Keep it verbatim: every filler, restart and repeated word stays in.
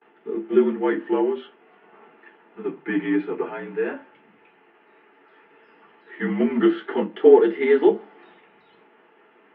Little blue and white flowers. And the big acer behind there. Humongous contorted hazel.